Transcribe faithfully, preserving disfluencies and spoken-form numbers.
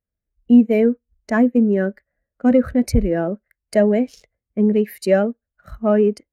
iddew, daufiniog, goruwchnaturiol, dywyll, enghreifftiol, choed,